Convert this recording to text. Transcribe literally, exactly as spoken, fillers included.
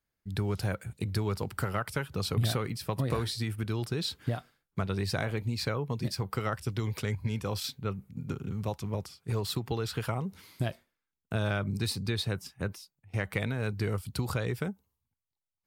doe het, ik doe het op karakter. Dat is ook ja. zoiets wat oh, ja. positief bedoeld is. Ja. Maar dat is eigenlijk niet zo. Want nee. iets op karakter doen klinkt niet als dat, wat, wat heel soepel is gegaan. Nee. Um, dus dus het, het herkennen, het durven toegeven.